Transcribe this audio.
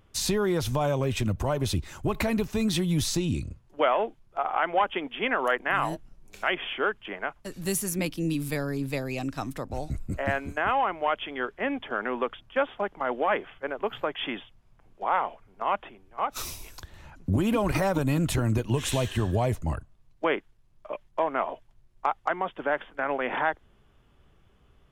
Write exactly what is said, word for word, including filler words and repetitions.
Serious violation of privacy. What kind of things are you seeing? Well, uh, I'm watching Gina right now. What? Nice shirt, Gina. This is making me very, very uncomfortable. And now I'm watching your intern who looks just like my wife, and it looks like she's, wow, naughty, naughty. We don't have an intern that looks like your wife, Mark. Wait. Uh, oh, no. I, I must have accidentally hacked